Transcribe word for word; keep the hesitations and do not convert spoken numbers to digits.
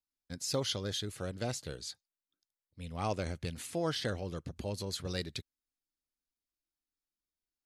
and social issue for investors. Meanwhile, there have been four shareholder proposals related to